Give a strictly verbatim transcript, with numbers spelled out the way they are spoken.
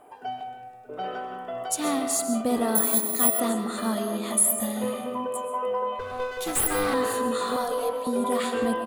چشم به راه قدم‌هایی هستند که زخم‌های بی‌رحم